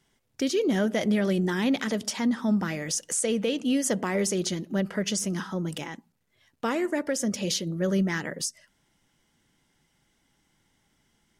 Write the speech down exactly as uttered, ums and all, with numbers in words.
Did you know that nearly nine out of ten homebuyers say they'd use a buyer's agent when purchasing a home again? Buyer representation really matters.